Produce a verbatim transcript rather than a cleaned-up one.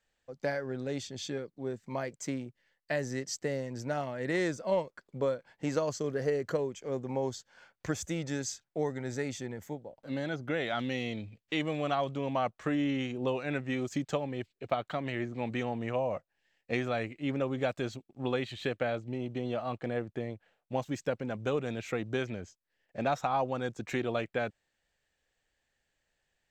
That relationship with Mike T as it stands now. It is Unc, but he's also the head coach of the most prestigious organization in football. Man, it's great. I mean, even when I was doing my pre-little interviews, he told me if, if I come here, he's going to be on me hard. And he's like, even though we got this relationship as me being your uncle and everything, once we step in the building, it's straight business. And that's how I wanted to treat it like that.